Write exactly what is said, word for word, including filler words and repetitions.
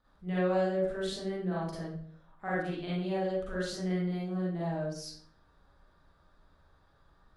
No other person in Milton, hardly any other person in England knows.